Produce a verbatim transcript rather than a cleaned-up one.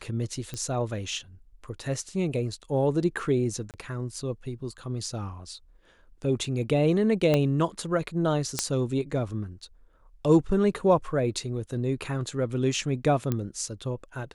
Committee for Salvation, protesting against all the decrees of the Council of People's Commissars, voting again and again not to recognise the Soviet government, openly cooperating with the new counter-revolutionary government set up at